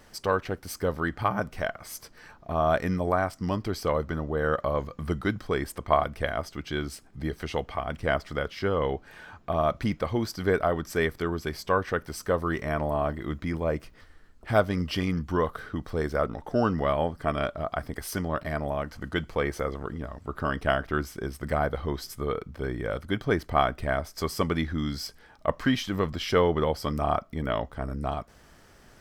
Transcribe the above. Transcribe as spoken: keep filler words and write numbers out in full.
Star Trek Discovery podcast. Uh, in the last month or so, I've been aware of The Good Place, the podcast, which is the official podcast for that show. Uh, Pete, the host of it, I would say if there was a Star Trek Discovery analog, it would be like having Jane Brooke, who plays Admiral Cornwell, kind of, uh, I think, a similar analog to The Good Place as a, you know, recurring characters, is the guy that hosts the the, uh, the Good Place podcast. So somebody who's appreciative of the show, but also not, you know, kind of not